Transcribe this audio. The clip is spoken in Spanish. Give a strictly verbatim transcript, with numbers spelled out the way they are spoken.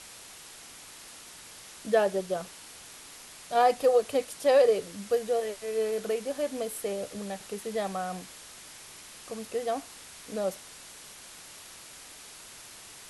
Ya, ya, ya. Ay, qué, bu- qué chévere. Pues yo de Radiohead me sé una que se llama, ¿cómo es que se llama? No,